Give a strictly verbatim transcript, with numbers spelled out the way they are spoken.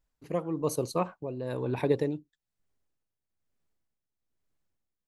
فراخ بالبصل صح ولا ولا حاجة تاني؟